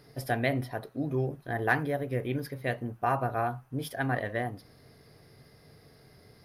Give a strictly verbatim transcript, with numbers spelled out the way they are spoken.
Im Testament hat Udo seine langjährige Lebensgefährtin Barbara nicht einmal erwähnt.